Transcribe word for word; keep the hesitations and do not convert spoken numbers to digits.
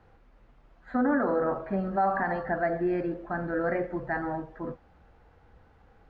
Sono loro che invocano i cavalieri quando lo reputano opportuno.